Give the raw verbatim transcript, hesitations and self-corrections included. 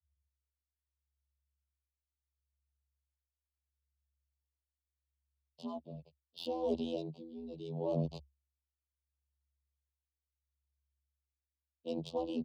Topic: Charity and community work. In twenty